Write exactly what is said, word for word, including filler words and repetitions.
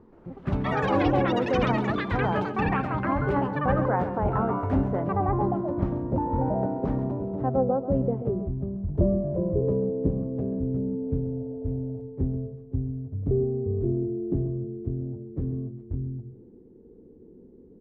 Photographed by Alex Simpson. Have a lovely day.